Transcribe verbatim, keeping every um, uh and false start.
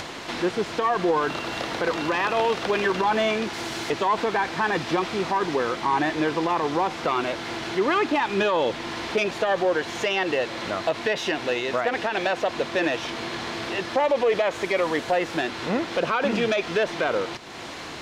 This is starboard, but it rattles when you're running. It's also got kind of junky hardware on it, and there's a lot of rust on it. You really can't mill King Starboard or sand it no. efficiently. It's right. going to kind of mess up the finish. It's probably best to get a replacement. Mm-hmm. But how did you make this better?